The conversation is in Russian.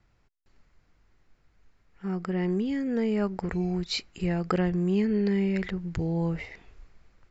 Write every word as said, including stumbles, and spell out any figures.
огроменная грудь и огроменная любовь